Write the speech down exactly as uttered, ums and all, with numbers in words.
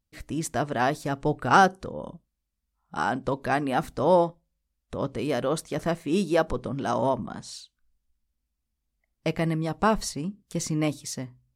χτεί στα βράχια από κάτω. Αν το κάνει αυτό, τότε η αρρώστια θα φύγει από τον λαό μας». Έκανε μια παύση και συνέχισε.